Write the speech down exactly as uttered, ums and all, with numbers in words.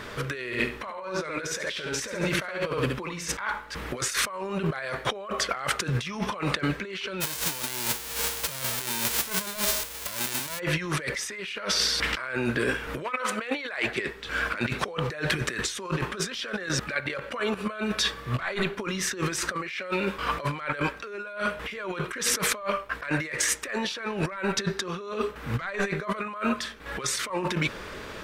The powers under Section seventy-five of the Police Act was found by a court after due contemplation this morning to have been frivolous and, in my view, vexatious, and one of many like it, and the court dealt with it. So the position is that the appointment by the Police Service Commission of Madam Erla Herwood Christopher and the extension granted to her by the government was found to be